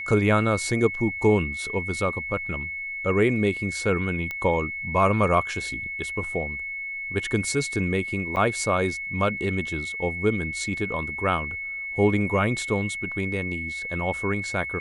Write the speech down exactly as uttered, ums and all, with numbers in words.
Kalyana Singapore Kones of Visakhapatnam, a rain-making ceremony called Barama Rakshasi is performed, which consists in making life-sized mud images of women seated on the ground, holding grindstones between their knees and offering sacrifice.